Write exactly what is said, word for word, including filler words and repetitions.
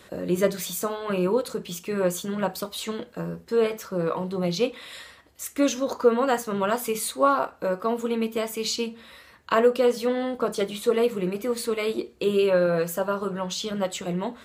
euh, les adoucissants et autres, puisque euh, sinon l'absorption euh, peut être euh, endommagée. Ce que je vous recommande à ce moment-là, c'est soit euh, quand vous les mettez à sécher, à l'occasion, quand il y a du soleil, vous les mettez au soleil et euh, ça va reblanchir naturellement.